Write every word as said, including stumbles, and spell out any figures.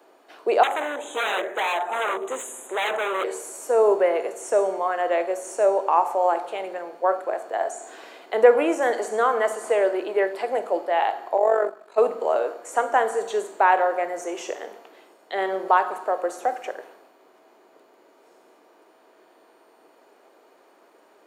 We often hear that, oh, this library is so big, it's so monadic, it's so awful, I can't even work with this. And the reason is not necessarily either technical debt or code bloat. Sometimes it's just bad organization and lack of proper structure.